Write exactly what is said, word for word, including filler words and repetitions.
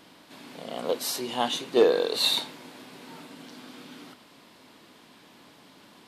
And let's see how she does.